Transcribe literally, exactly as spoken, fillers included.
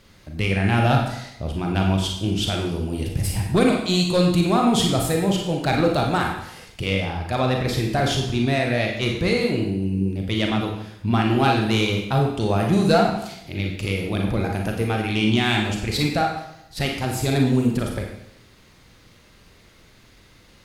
de Granada, os mandamos un saludo muy especial. Bueno, y continuamos y lo hacemos con Carlota Mar, que acaba de presentar su primer E P, un E P llamado Manual de Autoayuda, en el que, bueno, pues la cantante madrileña nos presenta seis canciones muy introspectivas.